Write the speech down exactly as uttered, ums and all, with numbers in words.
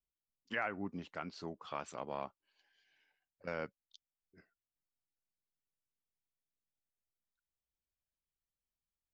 Ja, gut, nicht ganz so krass, aber äh,